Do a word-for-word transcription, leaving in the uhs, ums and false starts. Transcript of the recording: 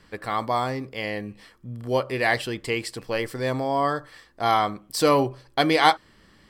the combine and what it actually takes to play for the M L R. Um, so, I mean, I,